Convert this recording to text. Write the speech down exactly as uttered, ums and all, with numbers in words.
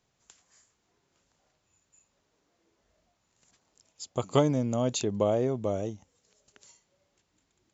спокойной ночи баю бай